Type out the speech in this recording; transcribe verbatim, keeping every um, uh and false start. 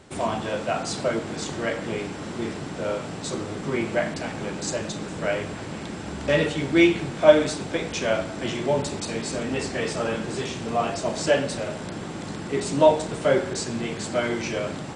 Finder that's focused directly with the sort of the green rectangle in the centre of the frame. Then if you recompose the picture as you want it to, so in this case I then position the lights off centre, it's locked the focus and the exposure